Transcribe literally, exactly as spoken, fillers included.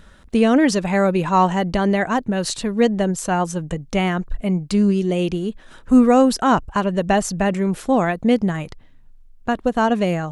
The owners of Harrowby Hall had done their utmost to rid themselves of the damp and dewy lady who rose up out of the best bedroom floor at midnight, but without avail.